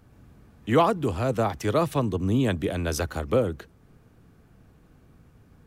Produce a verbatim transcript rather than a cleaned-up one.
يعد هذا اعترافاً ضمنياً بأن زكربيرغ